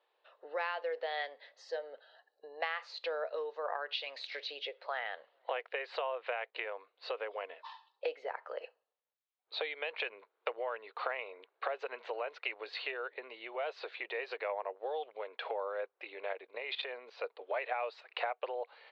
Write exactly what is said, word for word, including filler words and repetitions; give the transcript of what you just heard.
rather than some master overarching strategic plan. Like they saw a vacuum, so they went in. Exactly. So you mentioned the war in Ukraine. President Zelensky was here in the U S a few days ago on a whirlwind tour at the United Nations, at the White House, the Capitol.